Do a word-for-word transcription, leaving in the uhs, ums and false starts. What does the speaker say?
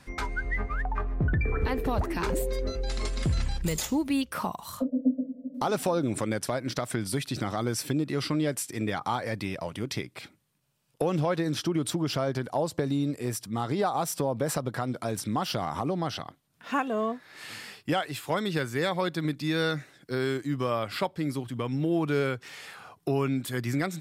Ein Podcast mit Tobi Koch. Alle Folgen von der zweiten Staffel Süchtig nach alles findet ihr schon jetzt in der A R D Audiothek. Und heute ins Studio zugeschaltet aus Berlin ist Maria Astor, besser bekannt als Mascha. Hallo Mascha. Hallo. Ja, ich freue mich ja sehr heute mit dir äh, über Shoppingsucht, über Mode und äh, diesen ganzen